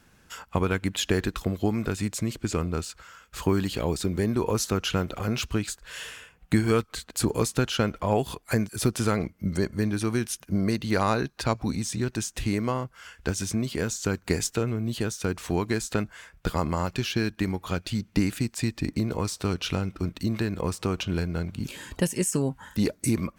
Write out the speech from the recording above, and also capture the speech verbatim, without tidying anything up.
Aber da gibt es Städte drumherum, da sieht es nicht besonders fröhlich aus. Und wenn du Ostdeutschland ansprichst, gehört zu Ostdeutschland auch ein sozusagen, wenn du so willst, medial tabuisiertes Thema, dass es nicht erst seit gestern und nicht erst seit vorgestern dramatische Demokratiedefizite in Ostdeutschland und in den ostdeutschen Ländern gibt. Das ist so. Die eben